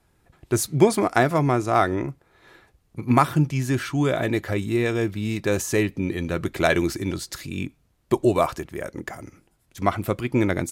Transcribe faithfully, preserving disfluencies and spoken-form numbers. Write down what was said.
Das muss man einfach mal sagen. Machen diese Schuhe eine Karriere, wie das selten in der Bekleidungsindustrie beobachtet werden kann. Sie machen Fabriken in der ganzen